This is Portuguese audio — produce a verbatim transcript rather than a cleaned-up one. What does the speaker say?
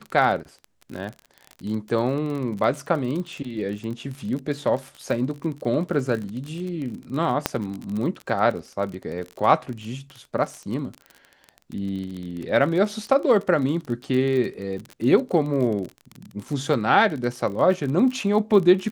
caras, né? E então, basicamente, a gente viu o pessoal saindo com compras ali de, nossa, muito caras, sabe? É, quatro dígitos pra cima. E era meio assustador para mim, porque é, eu, como um funcionário dessa loja, não tinha o poder de